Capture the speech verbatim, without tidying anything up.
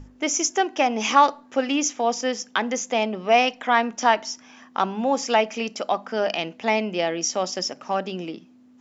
The system can help police forces understand where crime types are most likely to occur and plan their resources accordingly.